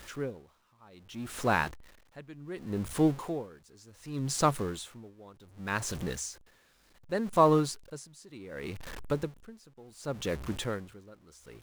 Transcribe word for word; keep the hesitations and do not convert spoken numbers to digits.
shrill, high G-flat had been written in full chords as the theme suffers from a want of massiveness. Then follows a subsidiary, but the principal subject returns relentlessly.